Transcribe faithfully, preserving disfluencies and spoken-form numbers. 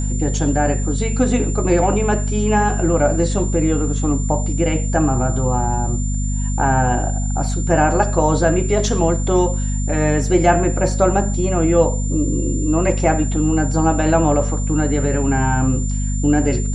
Mi piace andare così, così come ogni mattina. Allora, adesso è un periodo che sono un po' pigretta, ma vado a, a, a superare la cosa. Mi piace molto eh, svegliarmi presto al mattino. Io mh, non è che abito in una zona bella, ma ho la fortuna di avere una, una del-